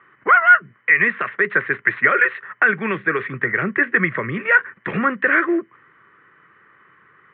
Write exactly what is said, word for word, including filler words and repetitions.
En estas fechas especiales, algunos de los integrantes de mi familia toman trago.